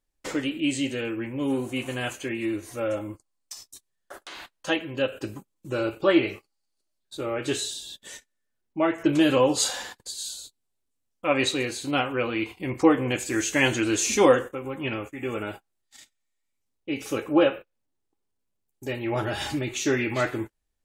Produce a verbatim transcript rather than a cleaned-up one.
pretty easy to remove even after you've um, tightened up the, the plating. So I just mark the middles. It's, obviously it's not really important if your strands are this short, but what, you know, if you're doing a eight foot whip, then you want to make sure you mark them